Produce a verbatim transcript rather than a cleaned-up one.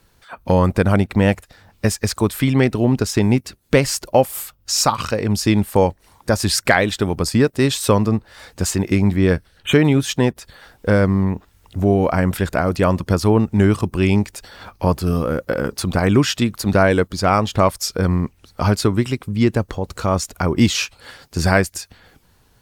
Und dann habe ich gemerkt, es, es geht viel mehr darum, das sind nicht Best-of-Sachen im Sinn von, das ist das Geilste, was passiert ist, sondern das sind irgendwie schöne Ausschnitte, ähm, wo einem vielleicht auch die andere Person näher bringt oder äh, zum Teil lustig, zum Teil etwas Ernsthaftes, ähm, halt so wirklich wie der Podcast auch ist. Das heisst,